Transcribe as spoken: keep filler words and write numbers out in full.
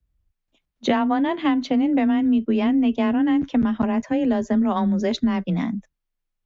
جوانان همچنین به من میگویند نگرانند که مهارت‌های لازم را آموزش نبینند.